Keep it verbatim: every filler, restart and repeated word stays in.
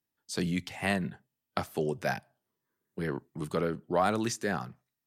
So you can afford that. We're, we've got to write a list down.